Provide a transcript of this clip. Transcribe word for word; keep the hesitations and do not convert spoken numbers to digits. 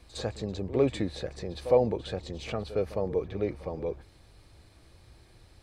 settings and Bluetooth settings, phone book settings, transfer phone book, delete phone book.